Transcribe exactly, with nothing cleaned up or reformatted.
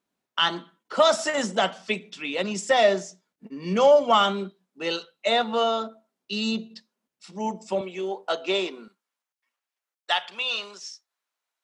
and curses that fig tree. And he says, no one will ever eat fruit from you again. That means